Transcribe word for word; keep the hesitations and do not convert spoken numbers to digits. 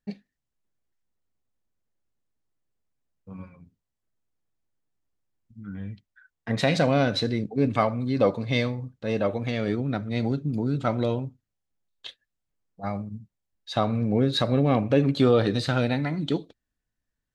Ờ, Đấy. Ăn sáng xong á sẽ đi mũi Yên Phong với đồi con heo, tại vì đồi con heo thì cũng nằm ngay mũi mũi Yên Phong luôn. Xong xong mũi xong rồi đúng không, tới buổi trưa thì nó sẽ hơi nắng nắng một chút.